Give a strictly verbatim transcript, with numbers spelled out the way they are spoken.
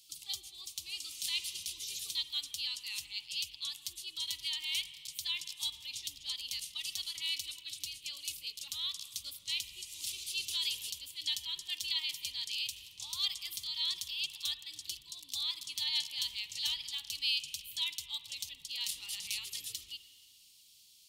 उसम post में घुसपैठ की कोशिश को नाकाम किया गया है। एक आतंकी मारा गया है। सर्च ऑपरेशन जारी है। बड़ी खबर है जम्मू कश्मीर के उरी से, जहां घुसपैठ की कोशिश की जा रही थी, जिसे नाकाम कर दिया है सेना ने, और इस दौरान एक आतंकी को मार गिराया गया है। फिलहाल इलाके में सर्च ऑपरेशन किया जा रहा है। आतंकियों की